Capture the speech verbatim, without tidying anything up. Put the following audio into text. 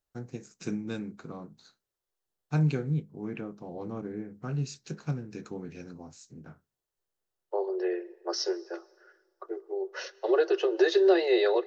상태에서 듣는 그런 환경이 오히려 더 언어를 빨리 습득하는 데 도움이 되는 것 같습니다. 어 네. 맞습니다. 그리고 아무래도 좀 늦은 나이에 영어를